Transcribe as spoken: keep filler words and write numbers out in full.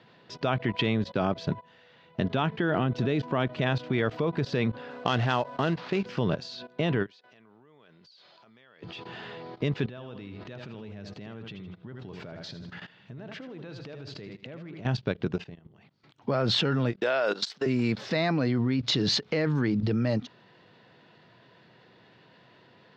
It's Doctor James Dobson. And Doctor, on today's broadcast, we are focusing on how unfaithfulness enters and ruins a marriage. Infidelity definitely has damaging ripple effects, and, and that truly does devastate every aspect of the family. Well, it certainly does. The family reaches every dimension